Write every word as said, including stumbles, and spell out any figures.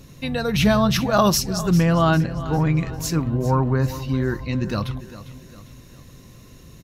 Another challenge. Who else is the Malon going to war with here in the Delta?